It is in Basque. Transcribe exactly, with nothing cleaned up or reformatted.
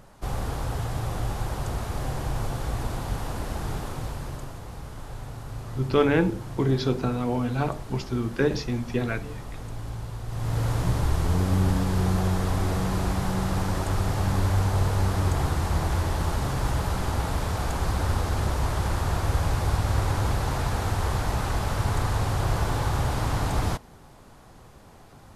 Plutonen ur izotza dagoela uste dute zientzialariek.